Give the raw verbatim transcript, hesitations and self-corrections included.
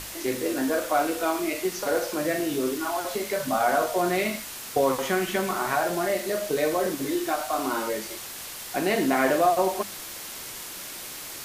જે તે નગરપાલિકાઓની એટલી સરસ મજાની યોજનાઓ છે કે બાળકોને પોષણક્ષમ આહાર મળે એટલે ફ્લેવર્ડ મિલ્ક આપવામાં આવે છે અને લાડવાઓ પણ